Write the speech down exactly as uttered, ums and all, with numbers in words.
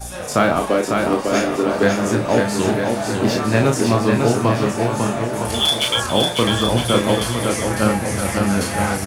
Zeitarbeit, Zeitarbeit, werden sind auch so. Ich nenne das immer so, auch bei unserer Aufgabe, auch